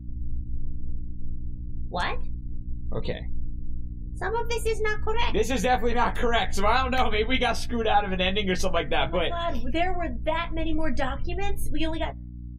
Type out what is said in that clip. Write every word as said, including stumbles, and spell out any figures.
What? Okay. Some of this is not correct. This is definitely not correct, so I don't know. Maybe we got screwed out of an ending or something like that. Oh my but God, there were that many more documents? We only got